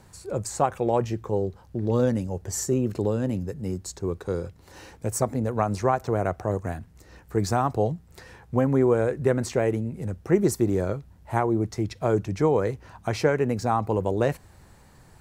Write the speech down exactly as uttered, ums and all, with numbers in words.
of psychological learning or perceived learning that needs to occur. That's something that runs right throughout our program. For example, when we were demonstrating in a previous video how we would teach Ode to Joy, I showed an example of a left